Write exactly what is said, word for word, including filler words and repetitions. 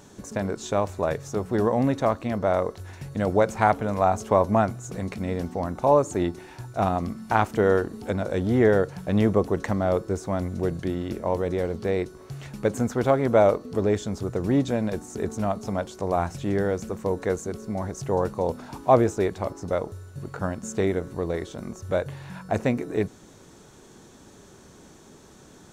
extend its shelf life. So if we were only talking about, you know, what's happened in the last twelve months in Canadian foreign policy, um, after an, a year, a new book would come out, this one would be already out of date. But since we're talking about relations with the region, it's, it's not so much the last year as the focus, it's more historical. Obviously it talks about the current state of relations, but I think it